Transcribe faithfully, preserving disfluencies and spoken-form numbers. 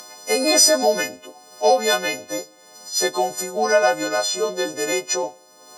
En ese momento, obviamente, se configura la violación del derecho